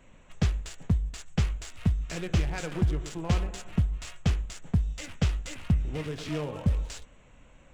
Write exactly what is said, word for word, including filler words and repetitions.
And if you had it, would you flaunt it? Well, it's yours.